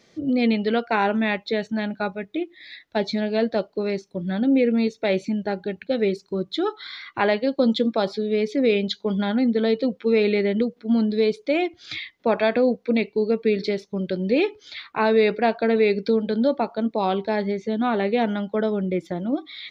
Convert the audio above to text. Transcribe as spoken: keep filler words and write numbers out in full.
నేను ఇందులో కారం యాడ్ చేస్తున్నాను కాబట్టి పచ్చిమిరపకాయలు తక్కువ వేసుకుంటున్నాను. మీరు మీ స్పైసీని తగ్గట్టుగా వేసుకోవచ్చు. అలాగే కొంచెం పసుపు వేసి వేయించుకుంటున్నాను. ఇందులో అయితే ఉప్పు వేయలేదండి. ఉప్పు ముందు వేస్తే పొటాటో ఉప్పుని ఎక్కువగా పీల్చేసుకుంటుంది. ఆ వేపుడు అక్కడ వేగుతూ ఉంటుందో పక్కన పాలు కాసేసాను. అలాగే అన్నం కూడా వండేసాను.